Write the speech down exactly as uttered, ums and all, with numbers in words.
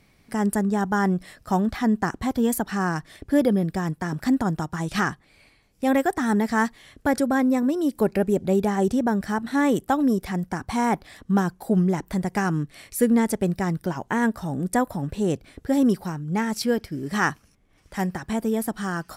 การจรรยาบรรณของทันตแพทยสภาเพื่อดำเนินการตามขั้นตอนต่อไปค่ะอย่างไรก็ตามนะคะปัจจุบันยังไม่มีกฎระเบียบใดๆที่บังคับให้ต้องมีทันตแพทย์มาคุมแลบทันตกรรมซึ่งน่าจะเป็นการกล่าวอ้างของเจ้าของเพจเพื่อให้มีความน่าเชื่อถือค่ะทันตแพทยสภา